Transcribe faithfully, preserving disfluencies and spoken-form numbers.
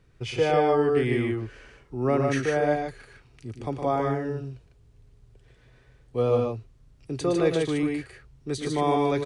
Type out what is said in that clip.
the shower? Do you run, run track? You pump, pump iron? Well, until, until next week, Mister Mom,